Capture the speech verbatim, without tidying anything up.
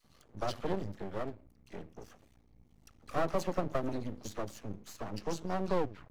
Բարձրել ինտեգրալ կերպով։ Քաղաքացիական պայմանների կուսակցություն Սանչոս Մանդով